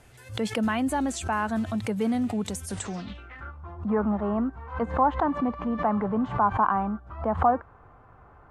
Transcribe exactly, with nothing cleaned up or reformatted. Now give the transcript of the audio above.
durch gemeinsames Sparen und Gewinnen Gutes zu tun. Jürgen Rehm ist Vorstandsmitglied beim Gewinnsparverein der Volks